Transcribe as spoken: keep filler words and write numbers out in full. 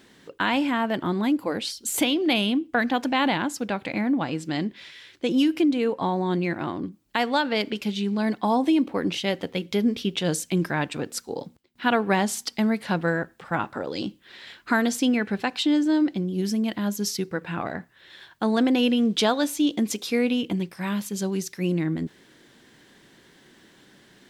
I have an online course, same name, Burnt Out to Badass with Doctor Erin Wiseman, that you can do all on your own. I love it because you learn all the important shit that they didn't teach us in graduate school. How to rest and recover properly, harnessing your perfectionism and using it as a superpower, eliminating jealousy, insecurity, and the grass is always greener.